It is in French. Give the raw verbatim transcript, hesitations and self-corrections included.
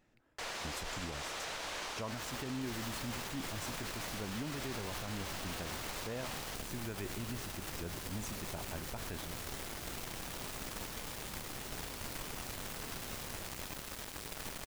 mais surtout du reste. Je remercie Camille aux éditions Dupuis ainsi que le Festival Lyon B D d'avoir permis à cette interview de se faire. Si vous avez aimé cet épisode, n'hésitez pas à le partager.